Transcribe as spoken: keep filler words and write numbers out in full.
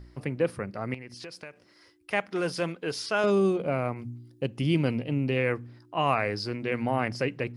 something different. I mean, it's just that capitalism is so um, a demon in their eyes, in their minds. They, they